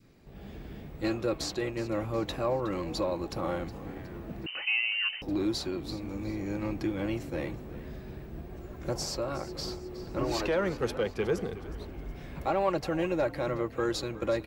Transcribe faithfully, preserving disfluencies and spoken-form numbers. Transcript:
end up staying in their hotel rooms all the time. Exclusives, and then they, they don't do anything. That sucks. I don't want a scaring perspective, isn't it? I don't want to turn into that kind of a person, but I